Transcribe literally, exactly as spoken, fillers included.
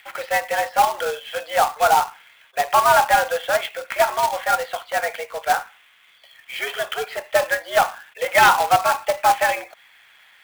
Je trouve que c'est intéressant de se dire, voilà, ben pendant la période de seuil, je peux clairement refaire des sorties avec les copains. Juste le truc, c'est peut-être de dire, les gars, on va pas peut-être pas faire une